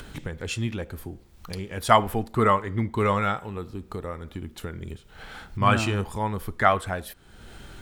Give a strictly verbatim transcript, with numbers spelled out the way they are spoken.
bent, als je niet lekker voelt. En het zou bijvoorbeeld corona, ik noem corona, omdat corona natuurlijk trending is. Maar ja. als je gewoon een verkoudheid